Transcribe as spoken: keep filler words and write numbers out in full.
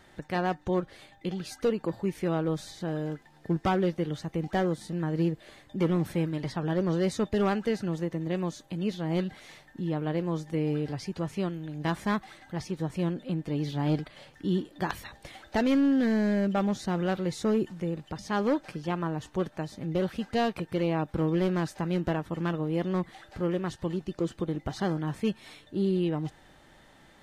marcada por el histórico juicio a los uh, culpables de los atentados en Madrid del once eme. Les hablaremos de eso, pero antes nos detendremos en Israel y hablaremos de la situación en Gaza, la situación entre Israel y Gaza. También eh, vamos a hablarles hoy del pasado, que llama a las puertas en Bélgica, que crea problemas también para formar gobierno, problemas políticos por el pasado nazi, y vamos